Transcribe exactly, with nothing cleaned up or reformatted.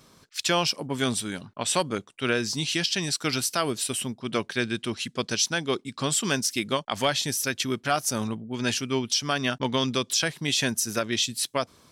wciąż obowiązują. Osoby, które z nich jeszcze nie skorzystały w stosunku do kredytu hipotecznego i konsumenckiego, a właśnie straciły pracę lub główne źródło utrzymania, mogą do trzech miesięcy zawiesić spłatę.